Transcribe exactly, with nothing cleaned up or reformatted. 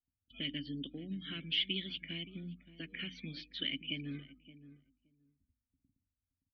Asperger-Syndrom haben Schwierigkeiten, Sarkasmus zu erkennen.